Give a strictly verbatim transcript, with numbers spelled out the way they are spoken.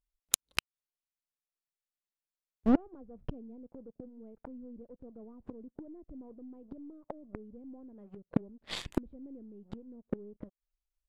Bomas of Kenya nĩ kũndũ kũmwe kũiyũire ũtonga wa bũrũri, kuona atĩ maũndũ maingĩ ma ũndũire monanagio kuo, mĩcemanio mĩingĩ no kuo ĩkagwo.